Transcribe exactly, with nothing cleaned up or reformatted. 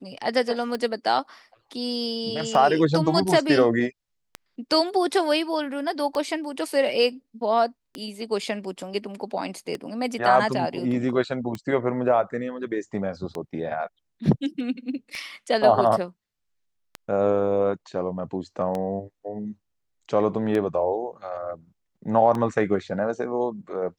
नहीं, अच्छा चलो मुझे बताओ मैं सारे कि क्वेश्चन तुम तुम ही मुझसे पूछती भी, रहोगी। तुम पूछो, वही बोल रही हूँ ना, दो क्वेश्चन पूछो, फिर एक बहुत इजी क्वेश्चन पूछूंगी, तुमको पॉइंट्स दे दूंगी, मैं यार जिताना तुम चाह रही हूँ इजी तुमको। क्वेश्चन पूछती हो, फिर मुझे आते नहीं है, मुझे बेइज्जती महसूस होती है यार। चलो हाँ हाँ। पूछो। अ, चलो मैं पूछता हूँ। चलो तुम ये बताओ, नॉर्मल सही क्वेश्चन है वैसे वो,